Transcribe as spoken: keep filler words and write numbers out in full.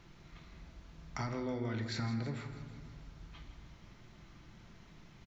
Орлов Александров.